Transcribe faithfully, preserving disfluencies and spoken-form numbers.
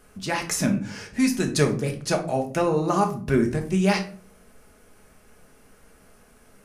Jackson, who's the director of The Love Booth at the Act.